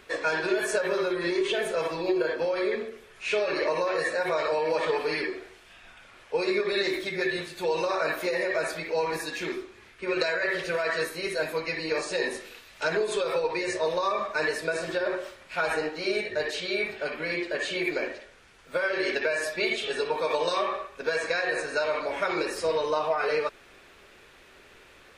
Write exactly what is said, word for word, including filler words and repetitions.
and do not sever the relations of the womb that bore you. Surely Allah is ever and all watch over you. O you believe, keep your duty to Allah and fear Him and speak always the truth. He will direct you to righteous deeds and forgive you your sins. And whosoever obeys Allah and His Messenger has indeed achieved a great achievement. Verily, the best speech is the Book of Allah, the best guidance is that of Muhammad sallallahu alayhi wa sallam.